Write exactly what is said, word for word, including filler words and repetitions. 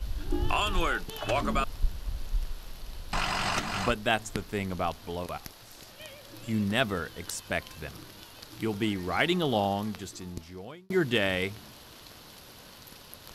Onward, walkabout. But that's the thing about blowouts. You never expect them. You'll be riding along, just enjoying your day,